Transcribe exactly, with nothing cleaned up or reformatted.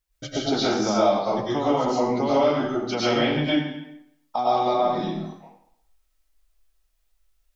specializzato che come fornitore di equipaggiamenti alla marina.